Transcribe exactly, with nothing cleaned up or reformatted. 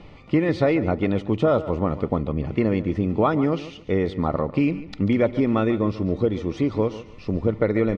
¿Quién es Said? ¿A quién escuchas? Pues bueno, te cuento, mira, tiene veinticinco años, es marroquí, vive aquí en Madrid con su mujer y sus hijos. Su mujer perdió el